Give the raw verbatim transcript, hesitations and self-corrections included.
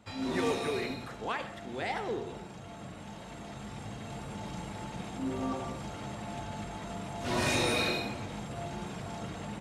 You're doing quite well.